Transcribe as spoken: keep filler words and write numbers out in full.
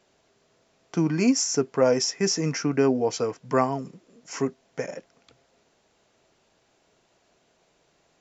To Li's surprise his intruder was a brown fruit bat